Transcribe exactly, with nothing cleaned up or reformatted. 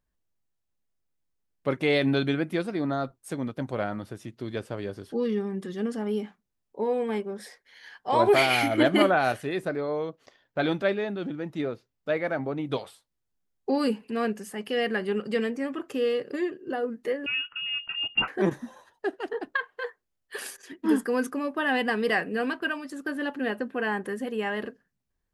Porque en dos mil veintidós salió una segunda temporada, no sé si tú ya sabías eso. Uy, no, entonces yo no sabía. Oh my gosh. Oh Igual para my... vernosla, sí, salió, salió un tráiler en dos mil veintidós, Tiger and Bonnie dos. Uy, no, entonces hay que verla. Yo no, yo no entiendo por qué eh, la adultez. Entonces, ¿cómo es como para verla? Mira, no me acuerdo muchas cosas de la primera temporada, entonces sería ver.